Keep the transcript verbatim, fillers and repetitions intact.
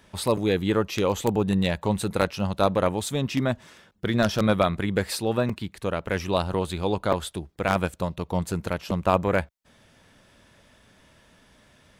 oslavuje výročie oslobodenia koncentračného tábora vo Osvienčime. Prinášame vám príbeh Slovenky, ktorá prežila hrôzy holokaustu práve v tomto koncentračnom tábore.